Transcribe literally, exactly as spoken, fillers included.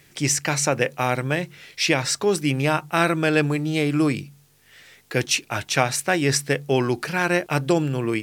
închis casa de arme și a scos din ea armele mâniei lui, căci aceasta este o lucrare a Domnului,